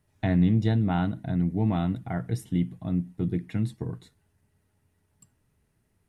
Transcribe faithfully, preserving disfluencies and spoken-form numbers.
An Indian man and woman are asleep on public transport.